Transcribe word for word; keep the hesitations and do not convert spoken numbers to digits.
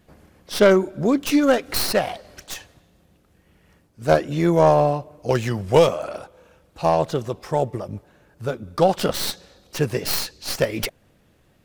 So would you accept that you are, or you were, part of the problem that got us to this stage?